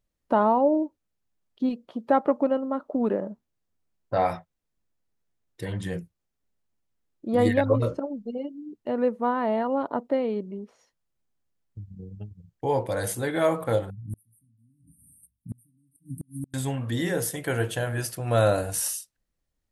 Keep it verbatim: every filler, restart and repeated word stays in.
tal que que está procurando uma cura. Tá, entendi. E E aí a ela. missão dele é levar ela até eles. Pô, parece legal, cara. De zumbi, assim, que eu já tinha visto umas.